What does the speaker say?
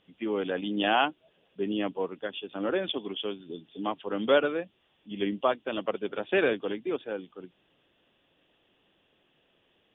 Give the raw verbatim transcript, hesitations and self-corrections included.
colectivo de la línea A venía por calle San Lorenzo, cruzó el, el semáforo en verde y lo impacta en la parte trasera del colectivo, o sea, el colectivo